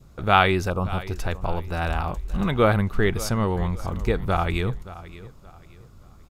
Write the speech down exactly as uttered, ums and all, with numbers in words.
values. I don't have to type all of that out. I'm going to go ahead and create a similar one called get value.